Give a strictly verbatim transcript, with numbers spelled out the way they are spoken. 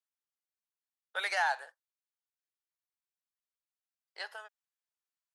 Tô ligada. Eu também.